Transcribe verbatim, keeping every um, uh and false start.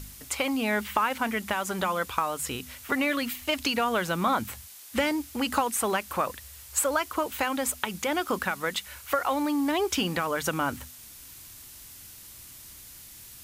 A ten-year, five hundred thousand dollars policy for nearly fifty dollars a month. Then we called SelectQuote. SelectQuote found us identical coverage for only nineteen dollars a month.